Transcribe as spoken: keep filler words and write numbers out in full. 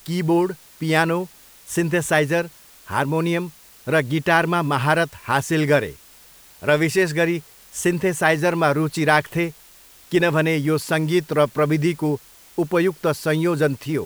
Keyboard, piano, synthesiser, harmonium र गिटारमा महारत हासिल गरे र विशेष गरी सिन्थेसाइजरमा रुचि राख्थे किनभने यो सङ्गीत र प्रविधिको उपयुक्त संयोजन थियो।